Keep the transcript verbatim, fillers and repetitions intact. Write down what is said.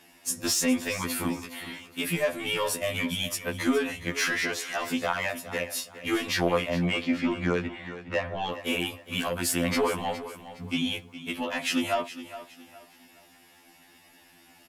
It's the same thing with food. If you have meals and you eat a good, nutritious, healthy diet that you enjoy and make you feel good, that will A, be obviously enjoyable, B, it will actually help